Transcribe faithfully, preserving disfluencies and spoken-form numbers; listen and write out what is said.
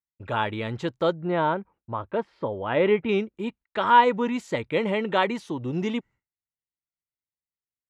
गाडयांच्या तज्ञान म्हाका सवाय रेटीन एक काय बरी सेकंड हँड गाडी सोदून दिली.